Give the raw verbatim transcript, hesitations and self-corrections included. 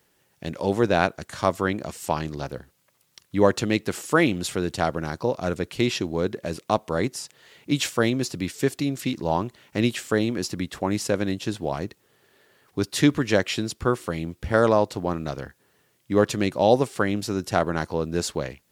and over that a covering of fine leather. You are to make the frames for the tabernacle out of acacia wood as uprights. Each frame is to be fifteen feet long, and each frame is to be twenty-seven inches wide, with two projections per frame parallel to one another. You are to make all the frames of the tabernacle in this way.